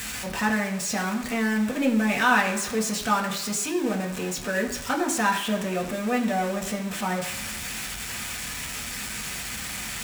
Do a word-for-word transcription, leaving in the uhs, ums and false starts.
pattern sound, and opening my eyes was astonished to see one of these birds on the sash of the open window within five